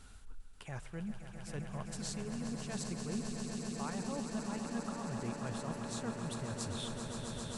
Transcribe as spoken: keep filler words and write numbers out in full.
Catherine, said Aunt Cecilia majestically, I hope that I can accommodate myself to circumstances.